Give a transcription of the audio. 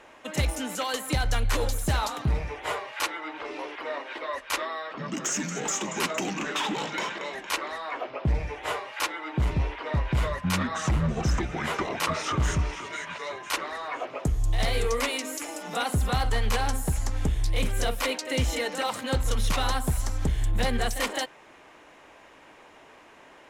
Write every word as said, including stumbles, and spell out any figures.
Du texten sollst, ja dann guck's ab. Mixing Master bei Donald Trump. Mixing Master bei Darkness. Ey Reese, was war denn das? Ich zerfick dich hier doch nur zum Spaß. Wenn das Internet